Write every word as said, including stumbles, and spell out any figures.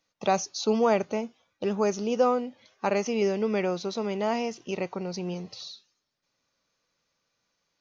Tras su muerte, el juez Lidón ha recibido numerosos homenajes y reconocimientos.